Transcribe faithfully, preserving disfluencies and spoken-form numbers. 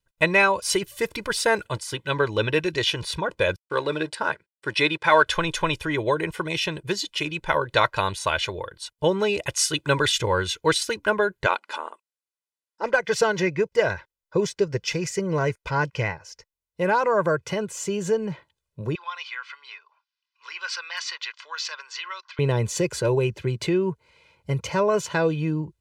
And now, save fifty percent on Sleep Number limited edition smart beds for a limited time. For J D Power twenty twenty-three award information, visit j d power dot com slash awards. Only at Sleep Number stores or sleep number dot com. I'm Doctor Sanjay Gupta, host of the Chasing Life podcast. In honor of our tenth season, we want to hear from you. Leave us a message at four seven zero, three nine six, zero eight three two and tell us how you